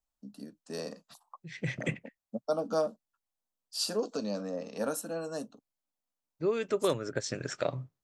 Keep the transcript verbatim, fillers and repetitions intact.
って言って、なかなか素人にはね、やらせられないと。どういうところが難しいんですか？